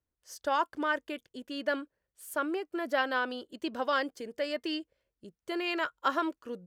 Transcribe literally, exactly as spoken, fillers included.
Stock market इतीदं सम्यक् न जानामि इति भवान् चिन्तयति इत्यनेन अहं क्रुद्धः।